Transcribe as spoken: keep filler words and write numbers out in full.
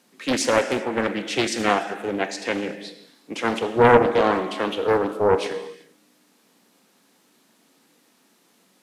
piece that I think we're going to be chasing after for the next ten years, in terms of where are we going in terms of urban forestry.